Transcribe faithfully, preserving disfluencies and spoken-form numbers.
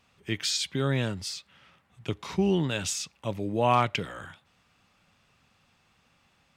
experience the coolness of water.